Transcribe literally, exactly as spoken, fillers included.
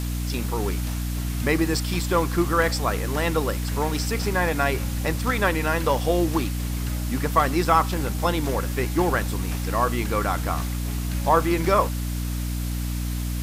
per week. Maybe this Keystone Cougar X Lite and Land O'Lakes for only sixty-nine dollars a night and three ninety-nine the whole week. You can find these options and plenty more to fit your rental needs at R V and go dot com. R V and Go.